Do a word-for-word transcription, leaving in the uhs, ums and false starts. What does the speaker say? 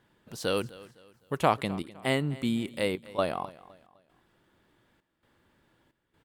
episode. We're talking the N B A playoff.